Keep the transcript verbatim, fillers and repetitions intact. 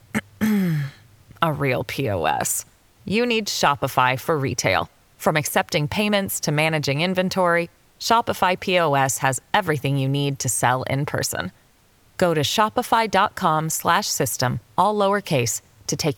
A real P O S. You need Shopify for retail. From accepting payments to managing inventory, Shopify P O S has everything you need to sell in person. Go to shopify.com slash system, all lowercase, to take